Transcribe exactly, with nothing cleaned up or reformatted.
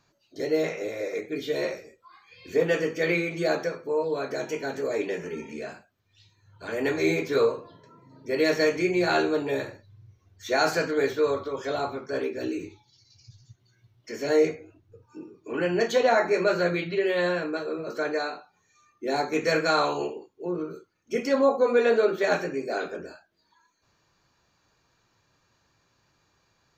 जॾहिं हिकिड़ी शइ ज़हन ते चढ़ी ईंदी आहे त पोइ उहा जिते किथे आई नज़र ईंदी आहे। हाणे हिन में ईअं थियो जॾहिं असांजे दीनी आलमनि सियासत में सो वरितो ख़िलाफ़त तहरीक हली त साईं हुननि न छॾिया की मज़हबी ॾिण असांजा या की दरगाहूं जिते मौक़ो मिलंदो सियासत जी ॻाल्हि कंदा।